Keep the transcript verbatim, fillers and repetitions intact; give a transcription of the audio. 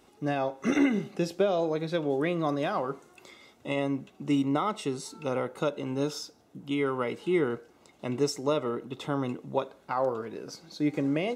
Now, this bell, like I said, will ring on the hour, and the notches that are cut in this gear right here and this lever determine what hour it is. So you can man